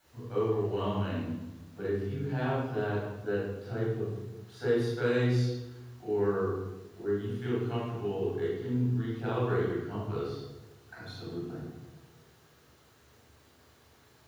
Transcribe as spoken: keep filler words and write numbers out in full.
overwhelming. But if you have that that type of safe space or where you feel comfortable, it can recalibrate your compass. Absolutely.